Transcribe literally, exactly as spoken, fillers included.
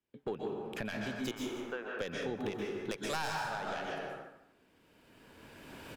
ญี่ปุ่นขณะที่จีนซึ่งเป็นผู้ผลิตเหล็กกล้ารายใหญ่